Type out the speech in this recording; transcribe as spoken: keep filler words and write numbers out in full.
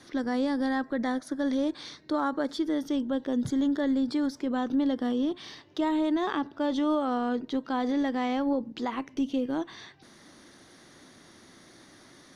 लगाइए। अगर आपका डार्क सर्कल है तो आप अच्छी तरह से एक बार कंसीलिंग कर लीजिए, उसके बाद में लगाइए। क्या है ना, आपका जो जो काजल लगाया है वो ब्लैक दिखेगा।